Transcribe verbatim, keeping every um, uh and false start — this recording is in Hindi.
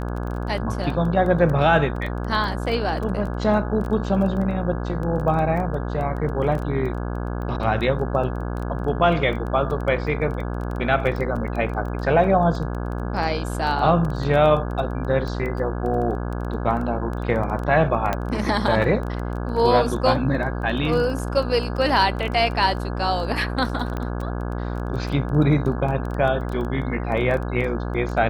अच्छा किसी को हम क्या करते हैं, भगा देते हैं। हाँ सही बात तो है। बच्चा को कुछ समझ में नहीं आया, बच्चे को बाहर आया, बच्चा आके बोला कि भगा दिया गोपाल को। अब गोपाल क्या है, गोपाल तो पैसे का बिना पैसे का मिठाई खा के चला गया वहां से। भाई साहब अब जब अंदर से जब वो दुकानदार उठ के आता है बाहर, अरे वो पूरा उसको दुकान मेरा खाली, उसको बिल्कुल हार्ट अटैक आ चुका होगा। उसकी पूरी दुकान का जो भी मिठाइयाँ थे उसके सारे